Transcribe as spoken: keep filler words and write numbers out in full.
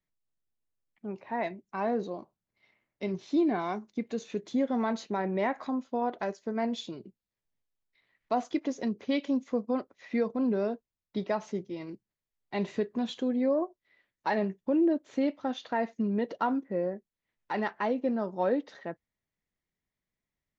Okay, also in China gibt es für Tiere manchmal mehr Komfort als für Menschen. Was gibt es in Peking für, Hu- für Hunde, die Gassi gehen? Ein Fitnessstudio, einen Hunde-Zebrastreifen mit Ampel, eine eigene Rolltreppe